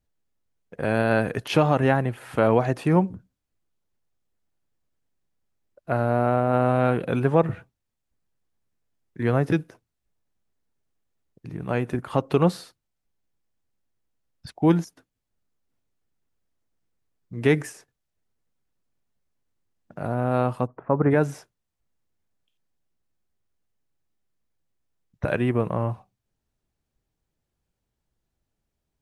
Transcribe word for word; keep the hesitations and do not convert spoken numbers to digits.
آه اتشهر يعني في واحد فيهم. آه الليفر. اليونايتد. اليونايتد خط نص. سكولز. جيجز. آه خط فابريجاز. تقريبا اه.